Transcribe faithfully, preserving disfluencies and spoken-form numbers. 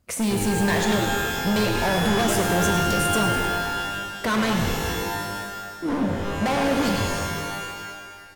ces, ces images-là. Mais on doit se poser des questions. Quand même. Ben oui.